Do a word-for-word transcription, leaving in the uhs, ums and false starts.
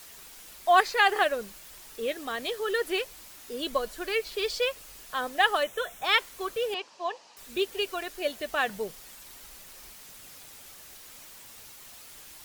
অসাধারণ! এর মানে হলো যে এই বছরের শেষে আমরা হয়তো এক কোটি হেডফোন বিক্রি করে ফেলতে পারবো।